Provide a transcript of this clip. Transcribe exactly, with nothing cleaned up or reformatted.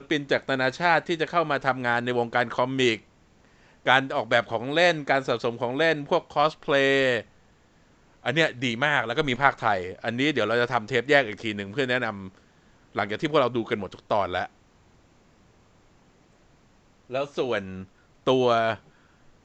ปินจากนานาชาติที่จะเข้ามาทำงานในวงการคอมิกการออกแบบของเล่นการสะสมของเล่นพวกคอสเพลย์อันเนี้ยดีมากแล้วก็มีภาคไทยอันนี้เดี๋ยวเราจะทำเทปแยกอีกทีหนึ่งเพื่อแนะนำหลังจากที่พวกเราดูกันหมดทุกตอนแล้วแล้วส่วนตัว